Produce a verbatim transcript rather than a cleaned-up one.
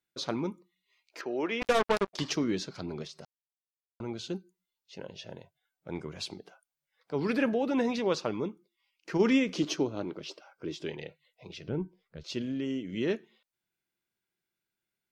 삶은 교리라고 하는 기초 위에서 갖는 것이다 하는 것은 지난 시간에 언급을 했습니다. 그러니까 우리들의 모든 행실과 삶은 교리에 기초한 것이다. 그리스도인의 행실은 그러니까 진리 위에